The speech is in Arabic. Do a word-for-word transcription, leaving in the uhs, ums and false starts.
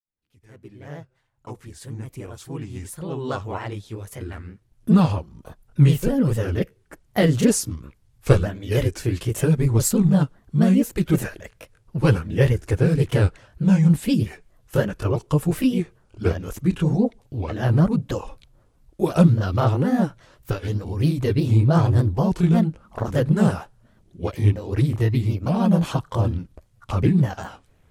كتاب الله أو في سنة رسوله صلى الله عليه وسلم؟ نعم، مثال ذلك الجسم، فلم يرد في الكتاب والسنة ما يثبت ذلك، ولم يرد كذلك ما ينفيه، فنتوقف فيه لا نثبته ولا نرده. وأما معناه فإن أريد به معنى باطلا رددناه، وإن أريد به معنى حقا قبلناه.